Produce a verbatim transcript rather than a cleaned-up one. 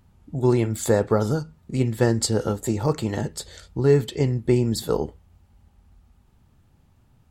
William Fairbrother, the inventor of the hockey net, lived in Beamsville.